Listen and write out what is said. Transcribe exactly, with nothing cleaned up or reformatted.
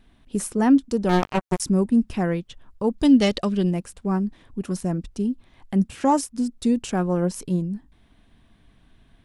He slammed the door of the smoking carriage, opened that of the next one, which was empty, and thrust the two travelers in.